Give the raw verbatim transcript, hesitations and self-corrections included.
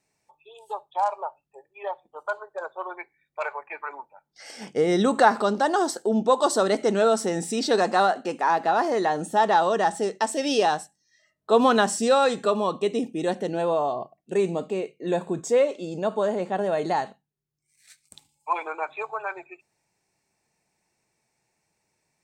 lindos, charlas distendidas y totalmente a las órdenes para cualquier pregunta. Eh, Lucas, contanos un poco sobre este nuevo sencillo que, acaba, que acabas de lanzar ahora, hace, hace días. ¿Cómo nació y cómo, qué te inspiró este nuevo ritmo? Que lo escuché y no podés dejar de bailar. Bueno, nació con la necesidad